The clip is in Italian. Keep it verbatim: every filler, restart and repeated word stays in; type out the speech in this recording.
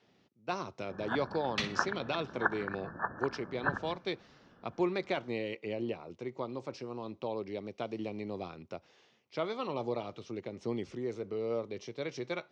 Data da Yoko Ono insieme ad altre demo, voce e pianoforte, a Paul McCartney e e agli altri quando facevano Anthology a metà degli anni novanta. Ci avevano lavorato sulle canzoni Free as a Bird, eccetera, eccetera,